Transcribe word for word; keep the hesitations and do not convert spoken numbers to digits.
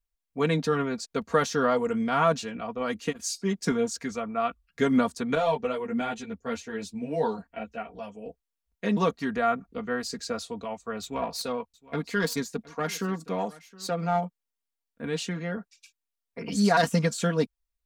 winning tournaments, the pressure, I would imagine, although I can't speak to this because I'm not good enough to know, but I would imagine the pressure is more at that level. And look, your dad, a very successful golfer as well. So I'm curious, is the pressure of golf somehow an issue here? Yeah, I think it's certainly